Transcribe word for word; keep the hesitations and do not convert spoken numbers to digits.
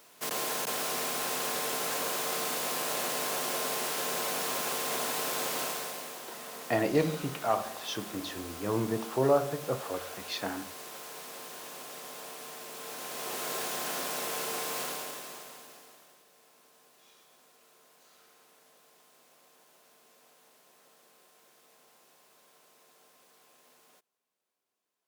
Eine irgendwie geartete Subventionierung wird vorläufig erforderlich sein.